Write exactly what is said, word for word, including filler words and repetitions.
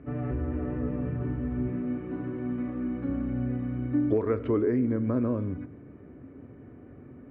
قرة العین منان